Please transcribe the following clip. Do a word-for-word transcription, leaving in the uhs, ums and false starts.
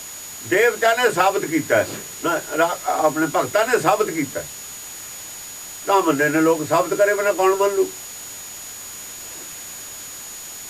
देवत्या ने साबित किया अपने भगतां ने साबित किया तां मन्ने ने लोग साबित करे बिना कौन मान लू।